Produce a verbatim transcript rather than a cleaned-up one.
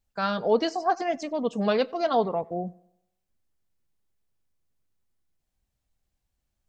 그러니까 어디서 사진을 찍어도 정말 예쁘게 나오더라고.